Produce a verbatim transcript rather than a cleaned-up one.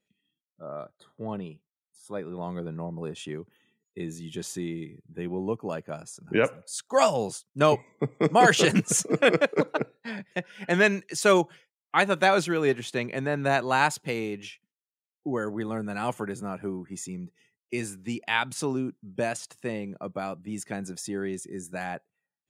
uh, twenty, slightly longer than normal issue, is you just see they will look like us. And yep. Like, Skrulls. Nope. Martians. And then, so I thought that was really interesting. And then that last page where we learn that Alfred is not who he seemed is the absolute best thing about these kinds of series, is that